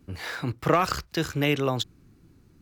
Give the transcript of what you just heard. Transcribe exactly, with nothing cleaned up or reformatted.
Een prachtig Nederlands